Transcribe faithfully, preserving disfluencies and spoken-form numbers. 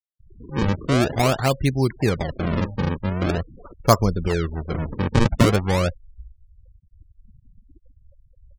how people would feel about them. Talking with the Bears is a bit of a